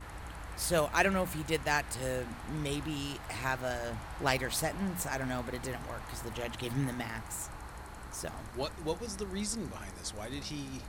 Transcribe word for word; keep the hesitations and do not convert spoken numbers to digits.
So I don't know if he did that to maybe have a lighter sentence. I don't know, but it didn't work because the judge gave him the max. So what what was the reason behind this? Why did he